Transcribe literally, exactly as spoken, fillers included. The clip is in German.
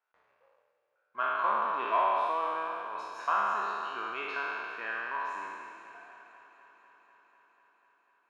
Man konnte die Rauchsäule aus zwanzig Kilometern Entfernung noch sehen.